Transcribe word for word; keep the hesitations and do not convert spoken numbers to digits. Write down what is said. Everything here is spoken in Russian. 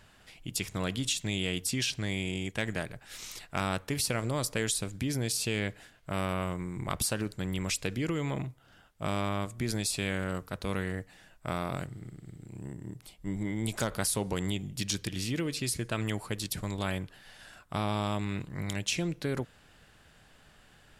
и технологичный, и айтишный, и так далее. А ты все равно остаешься в бизнесе э, абсолютно немасштабируемым, э, в бизнесе, который э, никак особо не диджитализировать, если там не уходить в онлайн. Э, чем ты